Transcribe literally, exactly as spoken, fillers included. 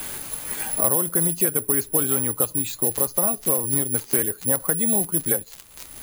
Роль Комитета по использованию космического пространства в мирных целях необходимо укреплять.